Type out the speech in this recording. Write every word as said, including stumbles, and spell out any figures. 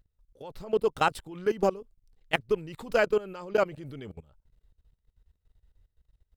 কথামতো কাজ করলেই ভালো। একদম নিখুঁত আয়তনের না হলে আমি কিন্তু নেব না।